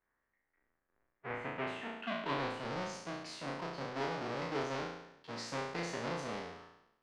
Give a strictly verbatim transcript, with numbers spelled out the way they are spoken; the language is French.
C'était surtout pendant son inspection quotidienne des magasins qu'il sentait sa misère.